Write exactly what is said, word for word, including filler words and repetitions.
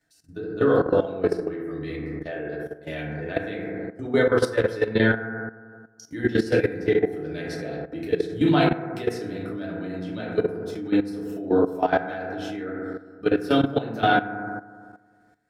they're a long ways away from being competitive. And, and I think whoever steps in there, you're just setting the table for the next guy, because you might get some incremental wins. You might go from two wins to four or five, Matt, this year. But at some point in time,